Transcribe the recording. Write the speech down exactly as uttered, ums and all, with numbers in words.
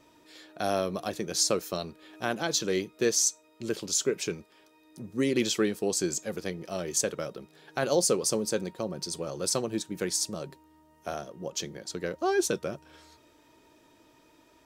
Um, I think they're so fun. And actually, this little description really just reinforces everything I said about them. And also what someone said in the comments as well. There's someone who's going to be very smug uh, watching this. Will go, oh, I said that.